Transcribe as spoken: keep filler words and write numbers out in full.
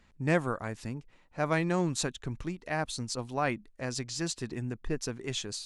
Never, I think, have I known such complete absence of light as existed in the pits of Ischus.